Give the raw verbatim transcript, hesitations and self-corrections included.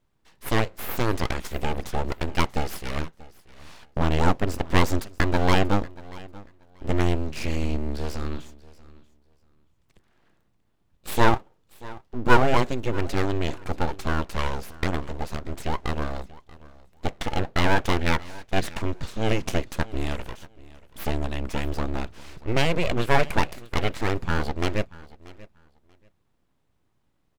So Santa actually gave it to him, and get this, yeah? When he opens the present and the label, the name James is on it. So, Bowie, I think you've been telling me a couple of tall tales. I don't think this happened to you at all. An error came here that's completely took me out of it. Seeing the name James on that. Maybe it was very quick. I did try and pause it. Maybe it